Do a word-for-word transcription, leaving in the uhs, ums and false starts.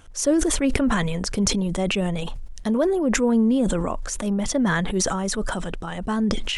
So the three companions continued their journey, and when they were drawing near the rocks they met a man whose eyes were covered by a bandage.